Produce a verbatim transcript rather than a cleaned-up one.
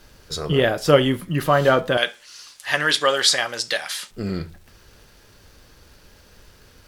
Yeah, so you you find out that Henry's brother Sam is deaf. Mm-hmm.